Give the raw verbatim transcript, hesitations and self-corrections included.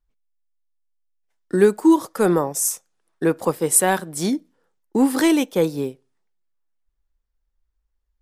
Le cours commence. Le professeur dit « Ouvrez les cahiers ».